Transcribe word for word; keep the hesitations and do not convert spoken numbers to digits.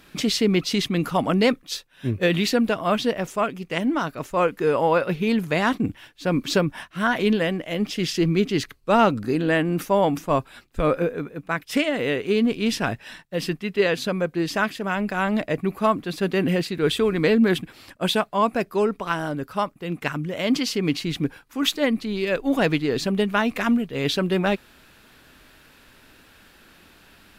Antisemitismen kommer nemt, mm. øh, ligesom der også er folk i Danmark og folk øh, over hele verden, som, som har en eller anden antisemitisk bug, en eller anden form for, for øh, bakterie inde i sig. Altså det der, som er blevet sagt så mange gange, at nu kom der så den her situation i Mellemøsten, og så op ad gulvbrædderne kom den gamle antisemitisme, fuldstændig øh, urevideret, som den var i gamle dage, som den var i